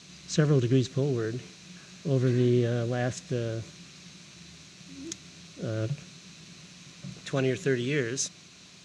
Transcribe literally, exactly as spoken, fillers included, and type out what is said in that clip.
several degrees poleward over the uh, last uh, uh, twenty or thirty years.